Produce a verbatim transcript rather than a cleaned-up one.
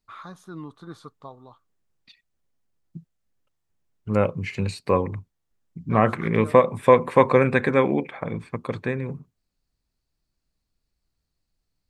حاسس انه تنس الطاولة. لا مش تنس الطاولة. طب معاك. ف... اختيارات. ف... فكر انت كده وقول ح- فكر تاني و...